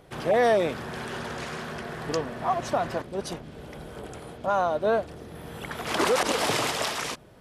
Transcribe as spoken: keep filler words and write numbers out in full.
오케이. 그럼 아무렇지도 않잖아. 그렇지. 하나, 둘. 그렇지.